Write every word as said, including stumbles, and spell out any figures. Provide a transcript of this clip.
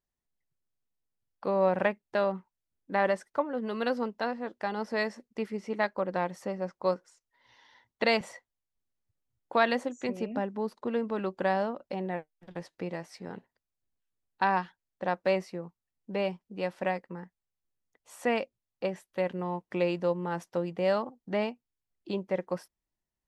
Correcto. La verdad es que como los números son tan cercanos es difícil acordarse de esas cosas. Tres. ¿Cuál es el Sí. principal músculo involucrado en la respiración? A. Trapecio. B. Diafragma. C. Esternocleidomastoideo. D. Intercostal.